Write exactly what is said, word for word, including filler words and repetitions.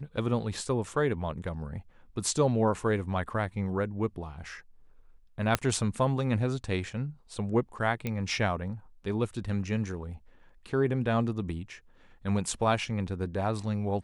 evidently still afraid of Montgomery, but still more afraid of my cracking red whiplash. And after some fumbling and hesitation, some whip-cracking and shouting, they lifted him gingerly, carried him down to the beach, and went splashing into the dazzling, well